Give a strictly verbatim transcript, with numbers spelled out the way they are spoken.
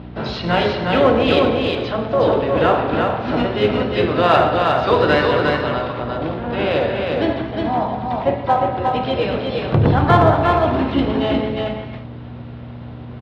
しないようにちゃんとレベルアップさせていくっていうのがすごく大事なのかなと思って、でもステップアップできるように頑張ろうっていうね。